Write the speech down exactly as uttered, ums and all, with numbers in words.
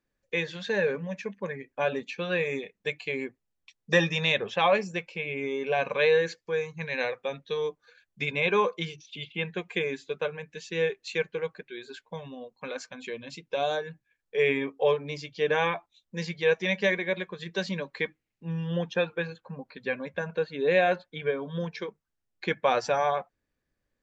Eso se debe mucho por, e- al hecho de, de que del dinero, ¿sabes? De que las redes pueden generar tanto dinero y sí siento que es totalmente cie- cierto lo que tú dices como con las canciones y tal, eh, o ni siquiera, ni siquiera tiene que agregarle cositas, sino que muchas veces como que ya no hay tantas ideas y veo mucho que pasa